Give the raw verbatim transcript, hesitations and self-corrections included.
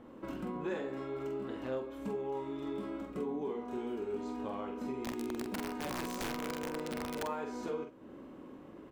then helped form the Workers' Party. And why so